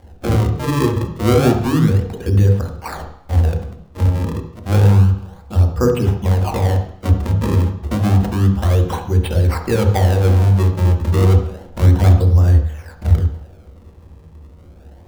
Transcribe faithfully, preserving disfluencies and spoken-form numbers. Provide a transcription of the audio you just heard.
different. Then I purchased myself pipes, which I still have on top of my